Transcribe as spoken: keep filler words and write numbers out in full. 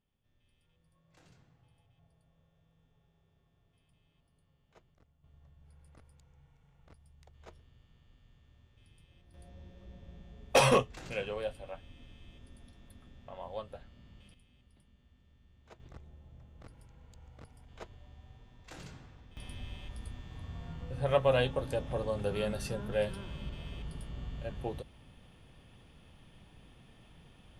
Mira, yo voy a cerrar. Vamos, aguanta. Voy a cerrar por ahí porque es por donde viene siempre el puto.